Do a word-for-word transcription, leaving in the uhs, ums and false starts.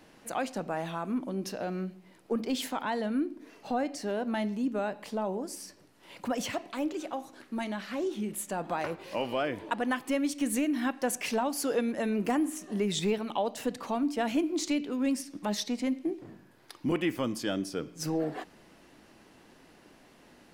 euch dabei haben und, ähm, und ich vor allem heute, mein lieber Klaus. Guck mal, ich habe eigentlich auch meine High Heels dabei. Oh wei. Aber nachdem ich gesehen habe, dass Klaus so im, im ganz legeren Outfit kommt, ja, hinten steht übrigens, was steht hinten? Mutti von Cianze. So.